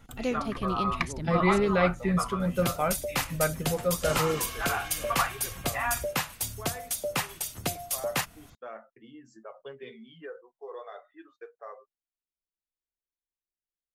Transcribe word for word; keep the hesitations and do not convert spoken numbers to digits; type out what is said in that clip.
I don't take any interest in boxing. I really like the instrumental part, but the vocals are rude. Da crise, da pandemia do coronavírus, deputado?